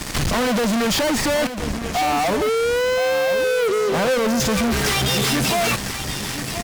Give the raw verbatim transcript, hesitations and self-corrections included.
On est dans une chasse. Ah oui. Ah ouais, vas-y, je te joue.